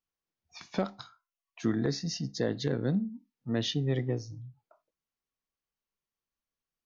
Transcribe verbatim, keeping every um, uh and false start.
Tfaq d tullas i s-yetteɛǧaben, mačči d irgazen.